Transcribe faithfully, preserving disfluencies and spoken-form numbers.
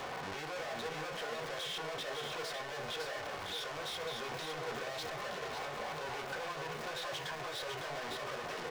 বিগত রাজেন্দ্র চোলা পশ্চিম চালুক্য সাম্রাজ্যের ସମସ୍ତ ଦ୍ୱିତୀୟଙ୍କୁ ପରାସ୍ତ କଲେ ଓ ବିକ୍ରମାଦିତ୍ୟ ଷଷ୍ଠଙ୍କ ସହିତ ବଂଶ କରିଥିଲେ।